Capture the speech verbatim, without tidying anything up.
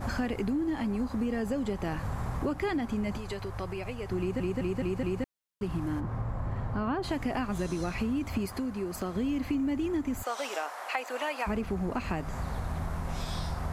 آخر دون أن يخبر زوجته، وكانت النتيجة الطبيعية لذلهما. عاش كأعزب وحيد في استوديو صغير في المدينة الصغيرة حيث لا يعرفه أحد.